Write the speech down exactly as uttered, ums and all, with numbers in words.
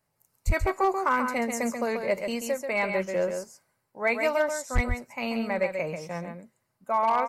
Typical contents include adhesive bandages, regular strength pain medication, gauze